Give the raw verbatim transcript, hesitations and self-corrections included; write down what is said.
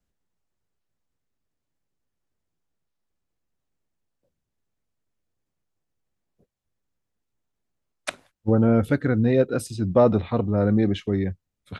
وانا فاكر ان هي اتأسست بعد الحرب العالمية بشوية، في